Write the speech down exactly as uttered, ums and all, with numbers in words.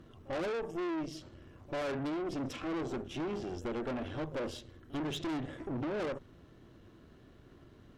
All of these are names and titles of Jesus that are going to help us understand more